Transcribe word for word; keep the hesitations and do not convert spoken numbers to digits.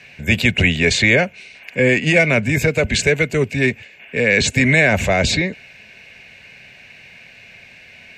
δική του ηγεσία, ε, ή αν αντίθετα πιστεύετε ότι ε, στη νέα φάση